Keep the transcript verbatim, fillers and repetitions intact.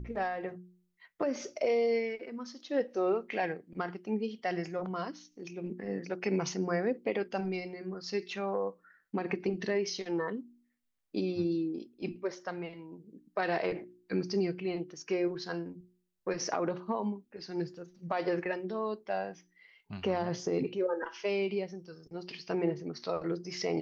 Claro. Pues eh, hemos hecho de todo, claro, marketing digital es lo más, es lo, es lo que más se mueve, pero también hemos hecho marketing tradicional y, y pues también para, eh, hemos tenido clientes que usan pues out of home, que son estas vallas grandotas, que Ujú. hacen, que van a ferias, entonces nosotros también hacemos todos los diseños